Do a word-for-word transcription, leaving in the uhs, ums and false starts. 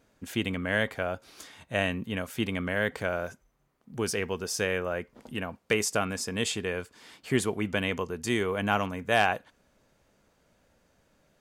Feeding America, and, you know, Feeding America was able to say, like, you know, based on this initiative, here's what we've been able to do. And not only that,